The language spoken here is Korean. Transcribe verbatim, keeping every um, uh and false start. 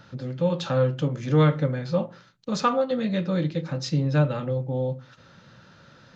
들도 잘 좀 위로할 겸 해서 또 사모님에게도 이렇게 같이 인사 나누고